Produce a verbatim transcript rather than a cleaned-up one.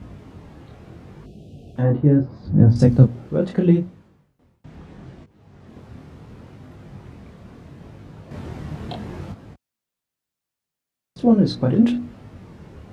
And here's you know, stacked up vertically. This one is quite interesting.